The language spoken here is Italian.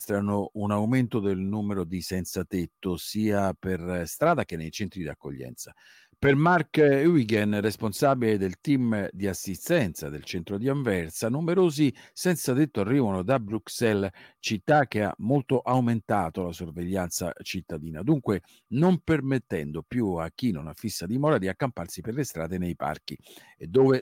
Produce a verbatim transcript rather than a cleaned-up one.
registrano un aumento del numero di senza tetto sia per strada che nei centri di accoglienza. Per Mark Huygen, responsabile del team di assistenza del centro di Anversa, numerosi senza tetto arrivano da Bruxelles, città che ha molto aumentato la sorveglianza cittadina, dunque non permettendo più a chi non ha fissa dimora di accamparsi per le strade e nei parchi, e dove